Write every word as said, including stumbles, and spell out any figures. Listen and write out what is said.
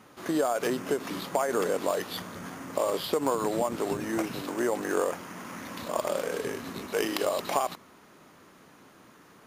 Fiat eight fifty Spider headlights, uh, similar to the ones that were used in the Rio Mira. Uh, they uh, pop